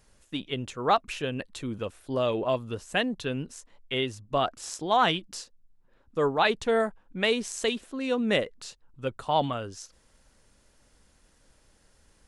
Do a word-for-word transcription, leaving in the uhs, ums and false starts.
The interruption to the flow of the sentence is but slight, the writer may safely omit the commas.